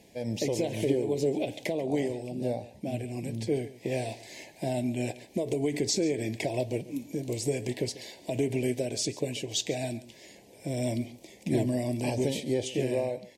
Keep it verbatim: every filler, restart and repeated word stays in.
Um, exactly, it was a, a colour wheel on the, yeah. mounted on it mm. too, yeah. And uh, not that we could see it in colour, but it was there because I do believe that a sequential scan um, camera yeah, on there. I which, think, yes, you're yeah. right.